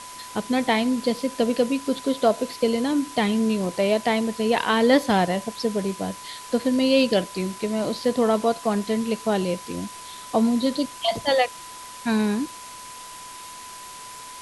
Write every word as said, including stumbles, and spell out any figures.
अपना टाइम, जैसे कभी कभी कुछ कुछ टॉपिक्स के लिए ना टाइम नहीं होता है, या टाइम मतलब या आलस आ रहा है सबसे बड़ी बात। तो फिर मैं यही करती हूँ कि मैं उससे थोड़ा बहुत कंटेंट लिखवा लेती हूँ। और मुझे तो ऐसा लग हाँ।